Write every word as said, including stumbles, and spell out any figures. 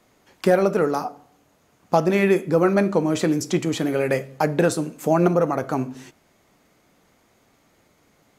കേരളത്തിലുള്ള പതിനേഴ് government commercial ഇൻസ്റ്റിറ്റ്യൂഷനുകളുടെ അഡ്രസ്സും ഫോൺ നമ്പറും അടക്കം